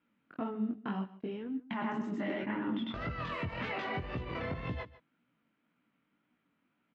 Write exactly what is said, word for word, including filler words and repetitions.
Komm auf dem Herzens-Playground.